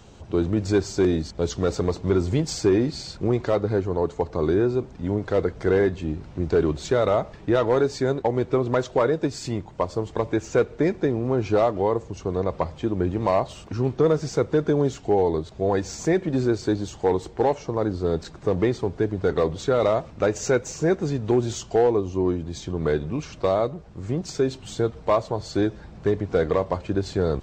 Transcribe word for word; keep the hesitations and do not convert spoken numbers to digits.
dois mil e dezesseis, nós começamos as primeiras vinte e seis, um em cada regional de Fortaleza e um em cada C R E D no interior do Ceará. E agora, esse ano, aumentamos mais quarenta e cinco, passamos para ter setenta e um já agora funcionando a partir do mês de março. Juntando essas setenta e uma escolas com as cento e dezesseis escolas profissionalizantes, que também são tempo integral do Ceará, das setecentas e doze escolas hoje de ensino médio do Estado, vinte e seis por cento passam a ser tempo integral a partir desse ano.